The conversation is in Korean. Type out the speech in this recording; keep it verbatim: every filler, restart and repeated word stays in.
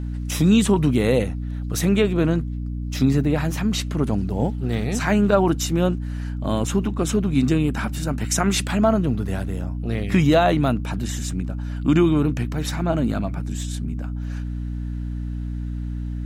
중위소득에 뭐 생계급여는 중위소득의 한 삼십 퍼센트 정도 네. 사 인 가구로 치면 어, 소득과 소득 인정액이 다 합쳐서 한 백삼십팔만 원 정도 돼야 돼요. 네. 그 이하만 받을 수 있습니다. 의료급여는 백팔십사만 원 이하만 받을 수 있습니다.